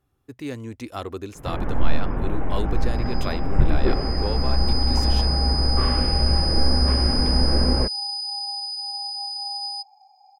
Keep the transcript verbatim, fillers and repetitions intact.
ആയിരത്തിയഞ്ഞൂറ്റി അറുപതിൽ സ്ഥാപിതമായ ഒരു ഔപചാരിക ട്രൈബ്യൂണലായ ഗോവ ഇൻക്വിസിഷൻ